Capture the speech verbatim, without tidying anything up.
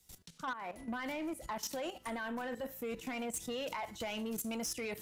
Hi, my name is Ashley and I'm one of the food trainers here at Jamie's Ministry of